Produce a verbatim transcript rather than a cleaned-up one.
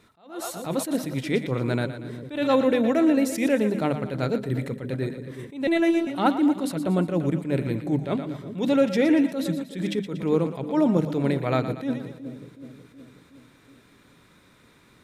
அவசர சிகிச்சையை தொடர்ந்தனர். பிறகு அவருடைய உடல்நிலை சீரடைந்து காணப்பட்டதாக தெரிவிக்கப்பட்டது. இந்த நிலையில் அதிமுக சட்டமன்ற உறுப்பினர்களின் கூட்டம் முதல்வர் ஜெயலலிதா சிகிச்சை பெற்று வரும் அப்போலோ மருத்துவமனை வளாகத்தில்